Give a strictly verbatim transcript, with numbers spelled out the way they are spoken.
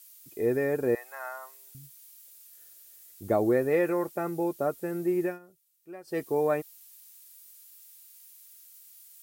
ederrena. Gau eder hortan botatzen dira klaseko hain